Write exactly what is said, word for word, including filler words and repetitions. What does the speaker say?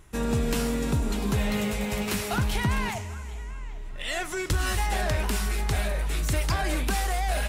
Okay, everybody, say, are you ready?